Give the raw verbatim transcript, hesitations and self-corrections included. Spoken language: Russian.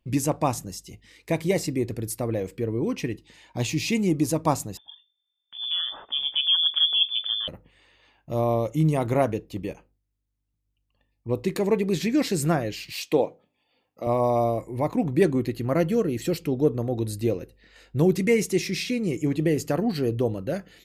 безопасности. Как я себе это представляю в первую очередь, ощущение безопасности. И не ограбят тебя. Вот ты вроде бы живешь и знаешь, что вокруг бегают эти мародеры и все что угодно могут сделать. Но у тебя есть ощущение, и у тебя есть оружие дома, да,